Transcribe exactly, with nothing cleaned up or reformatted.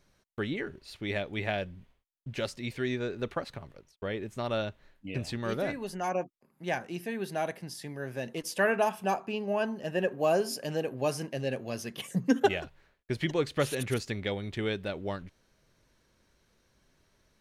for years. We had we had just E three, the, the press conference, right? It's not a yeah. consumer E three event. Was not a yeah. E three was not a consumer event. It started off not being one, and then it was, and then it wasn't, and then it was again. Yeah, because people expressed interest in going to it that weren't